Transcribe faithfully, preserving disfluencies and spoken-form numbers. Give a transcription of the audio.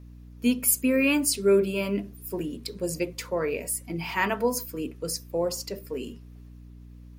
The experienced Rhodian fleet was victorious, and Hannibal's fleet was forced to flee.